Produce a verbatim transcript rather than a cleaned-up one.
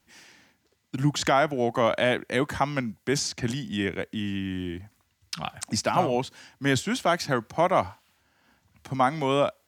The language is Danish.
Luke Skywalker er, er jo ikke ham, man bedst kan lide i, i, Nej. i Star Wars. Men jeg synes faktisk, Harry Potter på mange måder